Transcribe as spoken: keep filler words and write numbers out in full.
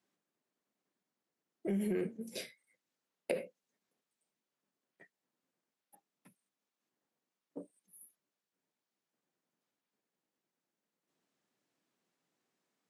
Uhum. É,